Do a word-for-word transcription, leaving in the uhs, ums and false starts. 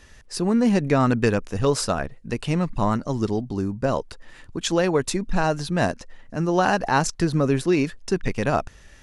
So when they had gone a bit up the hillside, they came upon a little blue belt, which lay where two paths met, and the lad asked his mother's leave to pick it up.